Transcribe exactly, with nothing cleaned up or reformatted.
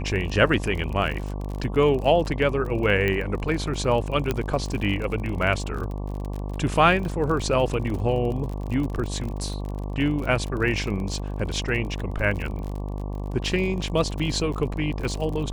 change everything in life, to go altogether away and to place herself under the custody of a new master, to find for herself a new home, new pursuits, new aspirations, and a strange companion. The change must be so complete as almost